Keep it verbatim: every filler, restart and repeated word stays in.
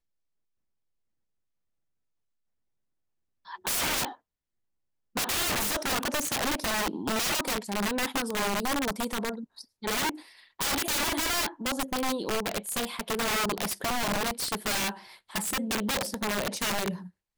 ما أنا بالضبط أنا كنت لسه هاقول لِك يعني ماما كانت بتعملها لنا وإحنا صغيرين وتيتة برضه نفس الكلام، أنا جيت أعملها باظت مني وبقت سايحة كده والآيس كريم ما نضجتش فحسيت بالبؤس فما بقيتش أعملها.